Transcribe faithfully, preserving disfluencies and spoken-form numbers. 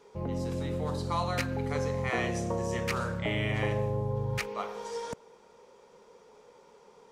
It's a three-fourths collar because it has the zipper and